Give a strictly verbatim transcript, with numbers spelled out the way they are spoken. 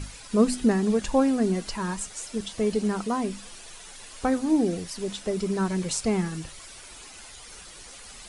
Most men were toiling at tasks which they did not like, by rules which they did not understand.